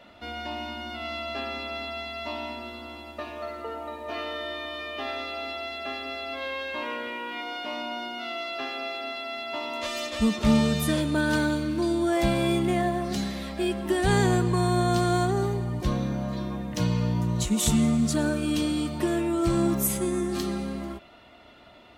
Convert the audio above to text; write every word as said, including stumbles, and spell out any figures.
我不再盲目为了一个梦，去寻找一个如此